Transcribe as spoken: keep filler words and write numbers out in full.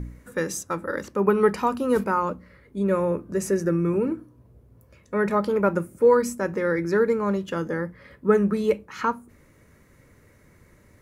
surface of Earth. But when we're talking about, you know, this is the moon, and we're talking about the force that they're exerting on each other, when we have